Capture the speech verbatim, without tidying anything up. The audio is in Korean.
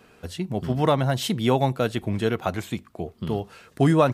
뭐 부부라면 한 십이억 원까지 공제를 받을 수 있고 또 보유한